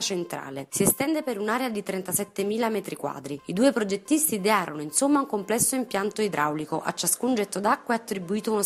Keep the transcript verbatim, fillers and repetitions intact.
centrale. Si estende per un'area di trentasettemila metri quadri. I due progettisti idearono insomma un complesso impianto idraulico, a ciascun getto d'acqua è attribuito uno